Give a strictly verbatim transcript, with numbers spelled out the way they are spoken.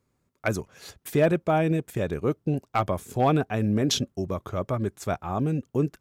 Also Pferdebeine, Pferderücken, aber vorne einen Menschenoberkörper mit zwei Armen und